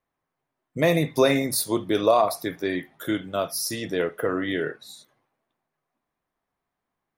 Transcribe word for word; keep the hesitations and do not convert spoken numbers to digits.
Many planes would be lost if they could not see their carriers.